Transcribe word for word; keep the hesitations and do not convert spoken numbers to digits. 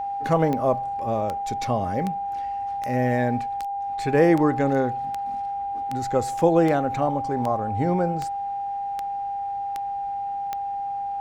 Coming up uh, to time, and today we're going to discuss fully anatomically modern humans.